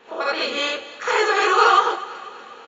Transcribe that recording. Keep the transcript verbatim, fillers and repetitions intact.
ปกติดีใครจะไปรู้